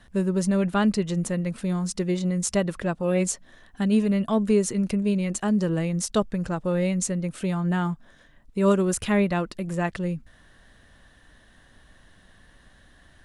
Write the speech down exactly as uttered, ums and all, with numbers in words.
though there was no advantage in sending Fillon's division instead of Claparède's, and even an obvious inconvenience and delay in stopping Claparède and sending Friant now. The order was carried out exactly.